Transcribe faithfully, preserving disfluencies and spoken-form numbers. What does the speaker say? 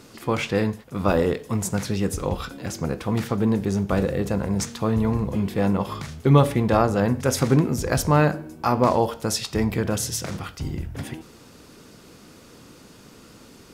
vorstellen, weil uns natürlich jetzt auch erstmal der Tommy verbindet. Wir sind beide Eltern eines tollen Jungen und werden auch immer für ihn da sein. Das verbindet uns erstmal, aber auch, dass ich denke, das ist einfach die perfekte